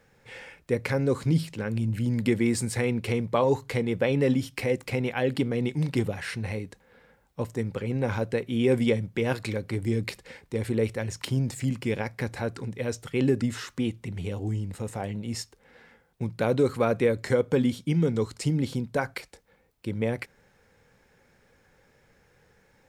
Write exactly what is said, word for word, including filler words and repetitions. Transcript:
Der kann noch nicht lang in Wien gewesen sein, kein Bauch, keine Weinerlichkeit, keine allgemeine Ungewaschenheit. Auf den Brenner hat er eher wie ein Bergler gewirkt, der vielleicht als Kind viel gerackert hat und erst relativ spät dem Heroin verfallen ist. Und dadurch war der körperlich immer noch ziemlich intakt. Gemerkt